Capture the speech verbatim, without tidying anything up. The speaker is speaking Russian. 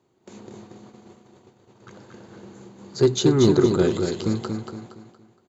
Зачем мне другая лезгинка?